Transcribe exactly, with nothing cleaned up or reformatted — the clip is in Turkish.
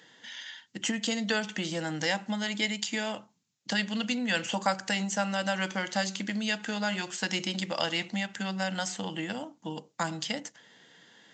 Türkiye'nin dört bir yanında yapmaları gerekiyor. Tabii bunu bilmiyorum. Sokakta insanlardan röportaj gibi mi yapıyorlar yoksa dediğin gibi arayıp mı yapıyorlar? Nasıl oluyor bu anket?